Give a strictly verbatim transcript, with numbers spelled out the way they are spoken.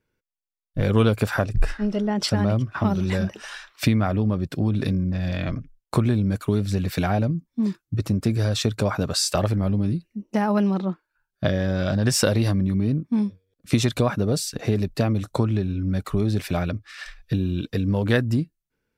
رولا كيف حالك؟ الحمد لله. انت تمام الحمد, الحمد لله. في معلومة بتقول ان كل الميكروويفز اللي في العالم م. بتنتجها شركة واحدة بس، تعرف المعلومة دي؟ لا أول مرة. آه أنا لسه قاريها من يومين. م. في شركة واحدة بس هي اللي بتعمل كل الميكروويفز اللي في العالم. الموجات دي